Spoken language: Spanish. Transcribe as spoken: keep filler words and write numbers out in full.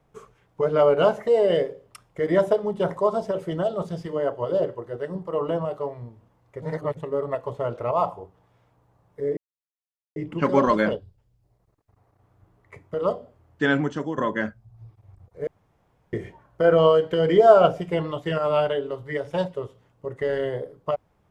Pues la verdad es que quería hacer muchas cosas y al final no sé si voy a poder, porque tengo un problema con que tengo que resolver una cosa del trabajo. Eh, ¿Y tú qué ¿Mucho vas a curro o qué? hacer? ¿Qué- ¿Perdón? ¿Tienes mucho curro o qué? Sí. Pero en teoría sí que nos iban a dar en los días estos, porque